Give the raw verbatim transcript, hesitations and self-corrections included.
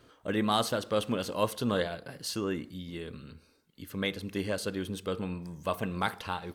Og det er et meget svært spørgsmål. Altså ofte, når jeg sidder i, i, øhm, i formater som det her, så er det jo sådan et spørgsmål om, hvad for en magt har